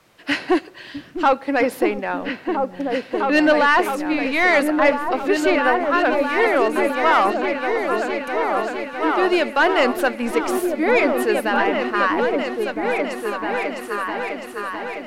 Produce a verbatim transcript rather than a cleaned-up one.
How can I say no? How can I say no? And in the last few years, I've officiated a lot of funerals as well. And through the abundance of these experiences that I've had,